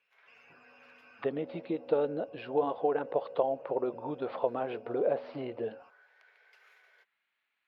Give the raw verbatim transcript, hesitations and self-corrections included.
Des jouent un rôle important pour le goût de fromage bleu acide.